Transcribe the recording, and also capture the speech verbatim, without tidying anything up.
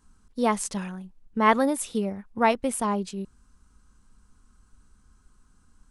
Yes, darling. Madeline is here, right beside you.